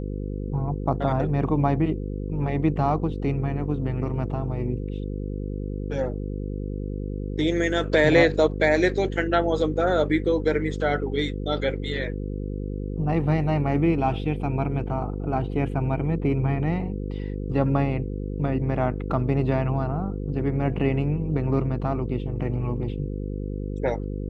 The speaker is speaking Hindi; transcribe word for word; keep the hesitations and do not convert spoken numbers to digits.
हाँ पता है मेरे को। मैं भी मैं भी था कुछ तीन महीने कुछ बेंगलोर में था मैं भी। तीन महीना पहले, मैं तब पहले तो ठंडा मौसम था, अभी तो गर्मी स्टार्ट हो गई, इतना गर्मी है। नहीं भाई नहीं, मैं भी लास्ट ईयर समर में था। लास्ट ईयर समर में तीन महीने। जब मैं मैं मेरा कंपनी ज्वाइन हुआ ना, जब भी मेरा ट्रेनिंग बेंगलोर में था, लोकेशन ट्रेनिंग लोकेशन। अच्छा।